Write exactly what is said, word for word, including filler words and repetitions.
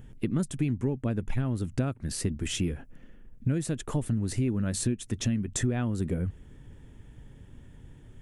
"It must have been brought by the powers of darkness," said Bashir. "No such coffin was here when I searched the chamber two hours ago."